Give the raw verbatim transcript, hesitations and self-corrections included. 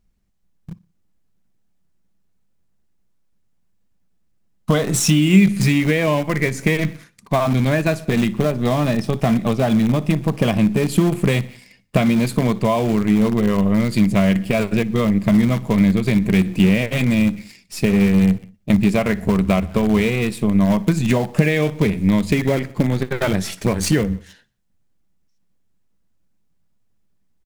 Pues sí, sí, weón, porque es que cuando uno ve esas películas, weón, eso también, o sea, al mismo tiempo que la gente sufre, también es como todo aburrido, weón, sin saber qué hacer, weón. En cambio, uno con eso se entretiene, se empieza a recordar todo eso, ¿no? Pues yo creo, pues, no sé igual cómo será la situación.